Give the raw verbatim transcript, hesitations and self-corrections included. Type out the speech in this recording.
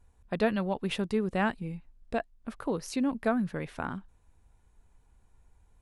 I don't know what we shall do without you, but of course you're not going very far.